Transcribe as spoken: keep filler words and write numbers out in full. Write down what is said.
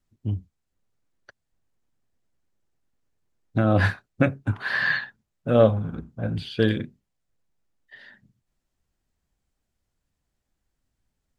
مم. اه. اه الشيء.